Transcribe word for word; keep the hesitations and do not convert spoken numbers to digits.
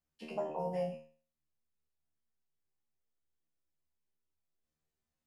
كده الأغنية.